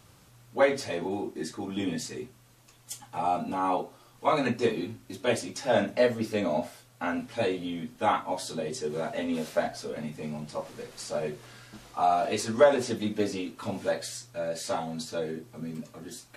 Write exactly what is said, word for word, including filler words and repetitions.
wavetable is called Lunacy. Um, now, what I'm going to do is basically turn everything off and play you that oscillator without any effects or anything on top of it. So uh, it's a relatively busy, complex uh, sound, so I mean, I'll just